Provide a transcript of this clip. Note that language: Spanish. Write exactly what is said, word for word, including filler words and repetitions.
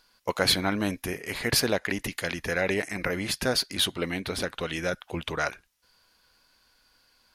Ocasionalmente ejerce la crítica literaria en revistas y suplementos de actualidad cultural.